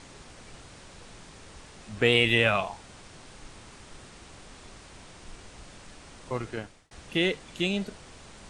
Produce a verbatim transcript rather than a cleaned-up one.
Pero... ¿Por qué? ¿Qué? ¿Quién intro-